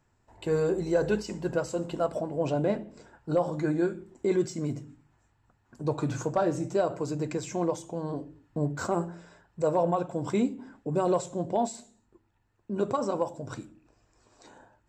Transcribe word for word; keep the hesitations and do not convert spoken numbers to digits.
qu'il y a deux types de personnes qui n'apprendront jamais, l'orgueilleux et le timide. Donc il ne faut pas hésiter à poser des questions lorsqu'on on craint d'avoir mal compris, ou bien lorsqu'on pense ne pas avoir compris.